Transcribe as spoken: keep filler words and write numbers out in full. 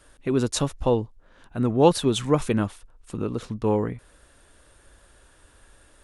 It was a tough pull, and the water was rough enough for the little dory.